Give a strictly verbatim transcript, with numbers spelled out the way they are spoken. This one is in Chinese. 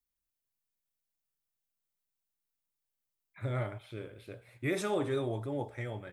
是是，有些时候我觉得我跟我朋友们